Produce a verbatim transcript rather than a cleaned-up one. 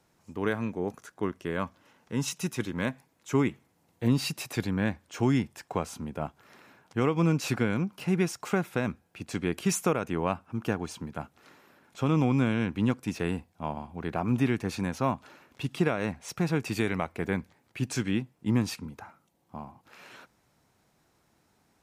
노래 한 곡 듣고 올게요. 엔시티 드림의 조이. 엔시티 드림의 조이 듣고 왔습니다. 여러분은 지금 케이비에스 쿨 에프엠 비투비의 키스 더 라디오와 함께하고 있습니다. 저는 오늘 민혁 디제이, 어, 우리 람디를 대신해서 비키라의 스페셜 디제이를 맡게 된 비투비 이면식입니다. 어.